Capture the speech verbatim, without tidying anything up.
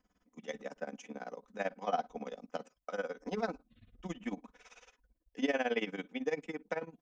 úgy egyáltalán csinálok, de halál komolyan. Tehát uh, nyilván tudjuk, jelenlévők mindenképpen,